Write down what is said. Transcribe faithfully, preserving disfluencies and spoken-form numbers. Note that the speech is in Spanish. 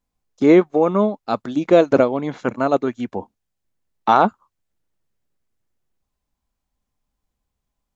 ¿Qué bono aplica el dragón infernal a tu equipo? A.